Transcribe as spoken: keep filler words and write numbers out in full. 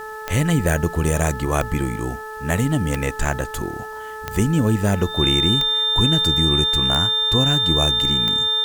Hena ithandũkũ rĩa rangi wa mbirũirũ na rĩna mĩena ĩtandatũ. Thĩinĩ wa ithandũkũ rĩrĩ kwĩna tũthiũrũrĩ tũna twa rangi wa ngirini.